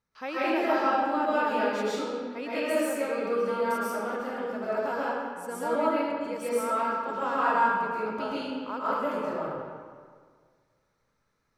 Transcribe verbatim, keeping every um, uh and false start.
हैदरः पूर्वाभ्यासेषु हैदरस्य विरोधिनां समर्थनं कृतवतः ज़मानिन् इत्यस्मात् उपहाराः अपि आगृहीतवान्।